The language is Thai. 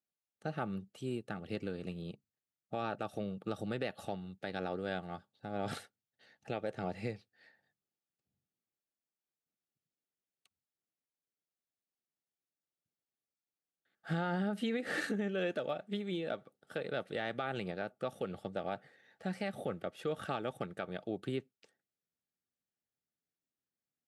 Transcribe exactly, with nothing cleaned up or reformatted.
ถ้าทำที่ต่างประเทศเลย อะไรงี้ เพราะว่าเราคง เราคงไม่แบกคอมไปกับเราด้วยอะเนาะ ถ้าเรา ถ้าเราไปต่างประเทศ ฮะ พี่ไม่ เคย เลย แต่ว่าพี่มีแบบ เคยแบบย้ายบ้าน อะไรเงี้ย ก็ ก็ขนคอม แต่ว่าถ้าแค่ขนแบบชั่วคราวแล้วขนกลับ เงี้ย โอ้ พี่